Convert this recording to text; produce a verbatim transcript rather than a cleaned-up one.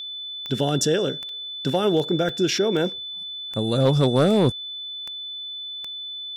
Devon Taylor. Devon, welcome back to the show, man. Hello, hello.